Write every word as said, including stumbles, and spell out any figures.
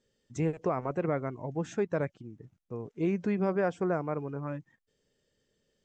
যেহেতু আমাদের বাগান, অবশ্যই তারা কিনবে। তো এই দুই ভাবে আসলে আমার মনে হয়